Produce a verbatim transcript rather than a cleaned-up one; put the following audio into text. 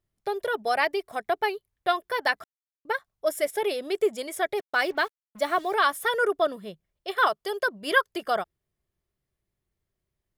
ସ୍ୱତନ୍ତ୍ର ବରାଦୀ ଖଟ ପାଇଁ ଟଙ୍କା ଦାଖଲ କରିବା ଓ ଶେଷରେ ଏମିତି ଜିନିଷଟେ ପାଇବା ଯାହା ମୋର ଆଶାନୁରୂପ ନୁହେଁ, ଏହା ଅତ୍ୟନ୍ତ ବିରକ୍ତିକର।